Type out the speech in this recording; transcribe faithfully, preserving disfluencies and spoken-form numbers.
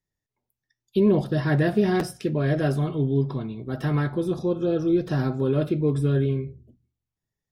این نقطه هدفی هست که باید از آن عبور کنیم و تمرکز خود را روی تحولاتی بگذاریم